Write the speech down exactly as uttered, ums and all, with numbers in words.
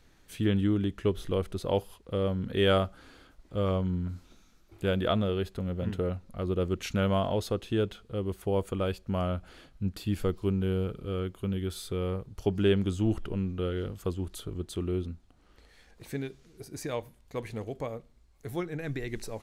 vielen Euroleague-Clubs läuft es auch ähm, eher ähm, ja, in die andere Richtung eventuell. Mhm. Also da wird schnell mal aussortiert, äh, bevor vielleicht mal ein tiefer Gründe, äh, gründiges äh, Problem gesucht und äh, versucht wird zu lösen. Ich finde, es ist ja auch, glaube ich, in Europa, obwohl in der N B A gibt es auch